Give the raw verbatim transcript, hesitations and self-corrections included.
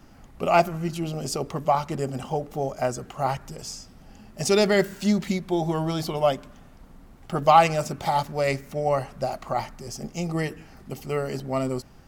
But Afrofuturism is so provocative and hopeful as a practice. And so there are very few people who are really sort of like providing us a pathway for that practice. And Ingrid Lafleur is one of those.